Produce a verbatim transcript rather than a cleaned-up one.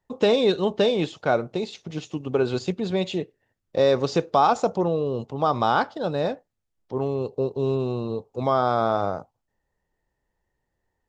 Não tem, não tem isso, cara. Não tem esse tipo de estudo do Brasil. É simplesmente é, você passa por, um, por uma máquina, né? Por um, um- um- uma,